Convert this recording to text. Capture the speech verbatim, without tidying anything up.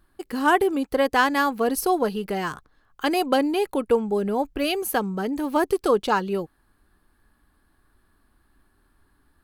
ગાઢ મિત્રતાના વરસો વહી ગયા અને બંને કુટુંબોનો પ્રેમસંબંધ વધતો ચાલ્યો.